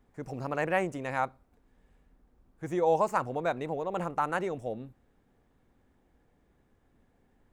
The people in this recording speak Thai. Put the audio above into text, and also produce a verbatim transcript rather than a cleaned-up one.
คือผมทำอะไรไม่ได้จริงๆนะครับคือ ซี อี โอ เขาสั่งผมมาแบบนี้ผมก็ต้องมาทำตามหน้าที่ของผม